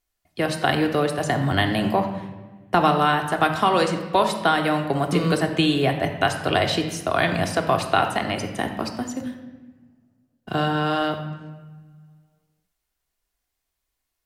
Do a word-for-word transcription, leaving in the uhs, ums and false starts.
jostain jutuista semmoinen niin kuin, tavallaan, että sä vaikka haluaisit postaa jonkun, mutta sitten mm. kun sä tiedät, että tästä tulee shitstorm, jos sä postaat sen, niin sit sä et postaa sitä? Öö,